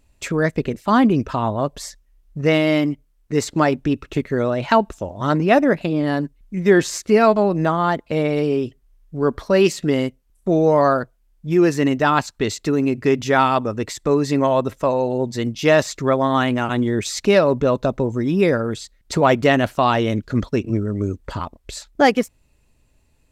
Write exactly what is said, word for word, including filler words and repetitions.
terrific at finding polyps, then this might be particularly helpful. On the other hand, there's still not a replacement for you as an endoscopist doing a good job of exposing all the folds and just relying on your skill built up over years to identify and completely remove polyps. Like if